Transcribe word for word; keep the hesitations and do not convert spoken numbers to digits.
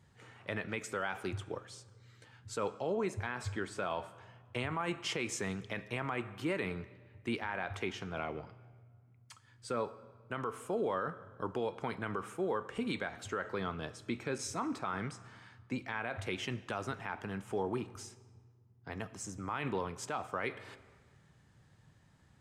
and it makes their athletes worse. So always ask yourself, am I chasing and am I getting the adaptation that I want? So number four, or bullet point number four, piggybacks directly on this, because sometimes the adaptation doesn't happen in four weeks. I know this is mind-blowing stuff, right?